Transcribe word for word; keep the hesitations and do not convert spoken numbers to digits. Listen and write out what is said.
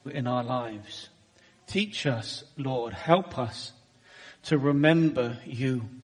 in our lives. Teach us, Lord, help us to remember you.